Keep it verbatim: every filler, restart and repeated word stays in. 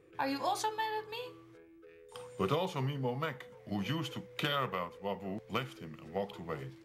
Are you also mad at me? But also Mimo Mac, who used to care about Wabu, left him and walked away.